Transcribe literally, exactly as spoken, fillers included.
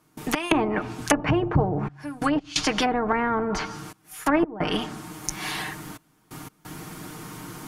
then the people who wish to get around freely